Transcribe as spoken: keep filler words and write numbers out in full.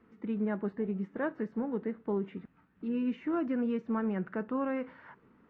Три дня после регистрации смогут их получить. И еще один есть момент, который